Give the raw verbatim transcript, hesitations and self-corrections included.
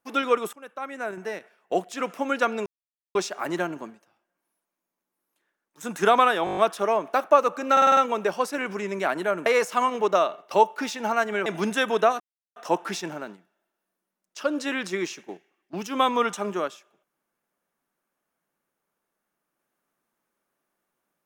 후들거리고 손에 땀이 나는데 억지로 폼을 잡는 것이 아니라는 겁니다. 무슨 드라마나 영화처럼 딱 봐도 끝난 건데 허세를 부리는 게 아니라는 거예요. 나의 상황보다 더 크신 하나님을, 문제보다 더 크신 하나님, 천지를 지으시고 우주 만물을 창조하시고